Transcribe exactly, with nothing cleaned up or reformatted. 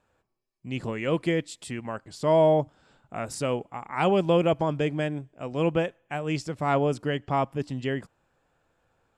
Nikola Jokic to Marc Gasol. Uh, so I would load up on big men a little bit, at least if I was Greg Popovich and Jerry.